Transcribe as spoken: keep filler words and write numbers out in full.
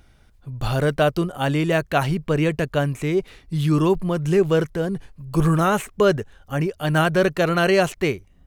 भारतातून आलेल्या काही पर्यटकांचे युरोपमधले वर्तन घृणास्पद आणि अनादर करणारे असते.